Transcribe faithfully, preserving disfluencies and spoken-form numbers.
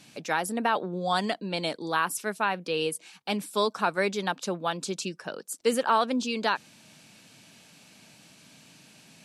It dries in about one minute, lasts for five days, and full coverage in up to one to two coats. Visit olive and june dot com.